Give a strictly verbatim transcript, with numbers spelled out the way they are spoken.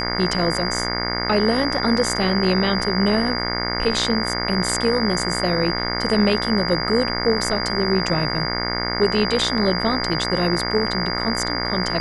he tells us. I learned to understand the amount of nerve, patience, and skill necessary to the making of a good horse artillery driver, with the additional advantage that I was brought into constant contact